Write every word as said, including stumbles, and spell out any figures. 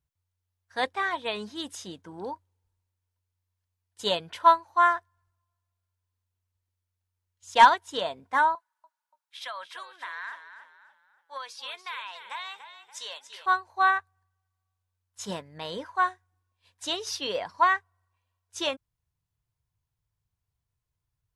和大人一起读。剪窗花。小剪刀，手中拿，我学奶奶剪窗花，剪梅花，剪雪花，剪